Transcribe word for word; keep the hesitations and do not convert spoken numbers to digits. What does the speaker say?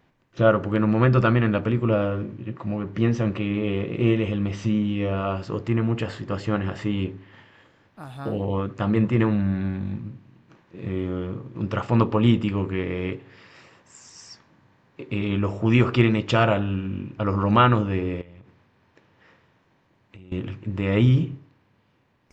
Claro, porque en un momento también en la película eh, como que piensan que él es el Mesías o tiene muchas situaciones así, Ajá. o también tiene un, eh, un trasfondo político que s- eh, los judíos quieren echar al- a los romanos de, eh, de ahí